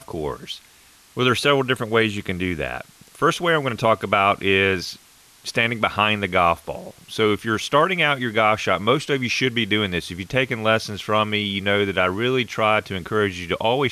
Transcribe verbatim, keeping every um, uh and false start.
course. Well, there are several different ways you can do that. First way I'm going to talk about is standing behind the golf ball. So if you're starting out your golf shot, most of you should be doing this. If you've taken lessons from me, you know that I really try to encourage you to always